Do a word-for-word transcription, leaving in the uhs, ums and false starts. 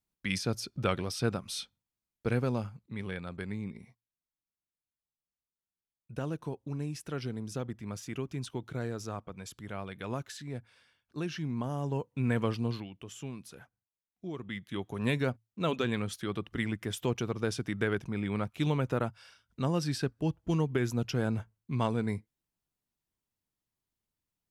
Pisac Douglas Adams. Prevela Milena Benini. Daleko u neistraženim zabitima sirotinskog kraja zapadne spirale galaksije leži malo, nevažno žuto sunce. U orbiti oko njega, na udaljenosti od otprilike sto četrdeset devet milijuna kilometara, nalazi se potpuno beznačajan maleni